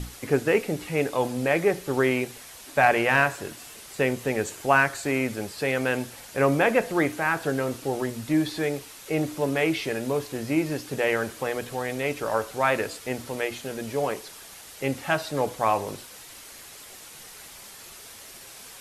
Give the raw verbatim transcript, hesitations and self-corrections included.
because they contain omega three fatty acids. Same thing as flax seeds and salmon. And omega three fats are known for reducing inflammation, and most diseases today are inflammatory in nature. Arthritis, inflammation of the joints, intestinal problems.